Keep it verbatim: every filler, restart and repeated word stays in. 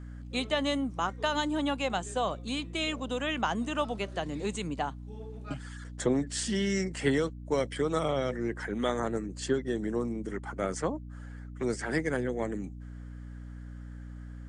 일단은 막강한 현역에 맞서 일 대일 구도를 만들어 보겠다는 의지입니다. 정치 개혁과 변화를 갈망하는 지역의 민원들을 받아서 그런 것을 잘 해결하려고 하는